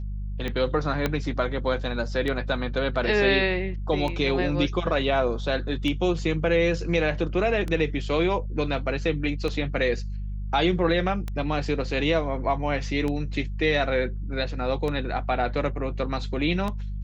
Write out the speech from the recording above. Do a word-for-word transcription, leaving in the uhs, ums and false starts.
El peor personaje principal que puede tener la serie, honestamente, me parece Eh, como sí, que no me un disco gusta. rayado. O sea, el, el tipo siempre es. Mira, la estructura de- del episodio donde aparece Blitzo siempre es. Hay un problema, vamos a decirlo, sería, vamos a decir, un chiste arre- relacionado con el aparato reproductor masculino.